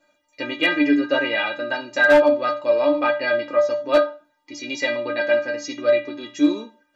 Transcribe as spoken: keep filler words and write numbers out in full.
Demikian video tutorial tentang cara membuat kolom pada Microsoft Word. Di sini saya menggunakan versi dua ribu tujuh.